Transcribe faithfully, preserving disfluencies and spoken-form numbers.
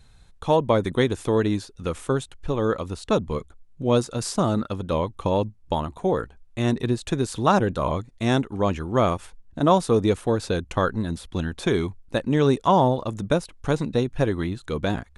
Called by the great authorities the first pillar of the stud book, was a son of a dog called Bon Accord, and it is to this latter dog and Roger Ruff, and also the aforesaid Tartan and Splinter too, that nearly all of the best present-day pedigrees go back.